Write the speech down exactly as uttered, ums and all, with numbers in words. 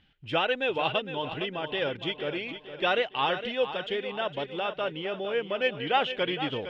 જ્યારે મેં વાહન નોંધણી માટે અરજી કરી ત્યારે આરટીઓ કચેરીના બદલાતા નિયમોએ મને નિરાશ કરી દીધો.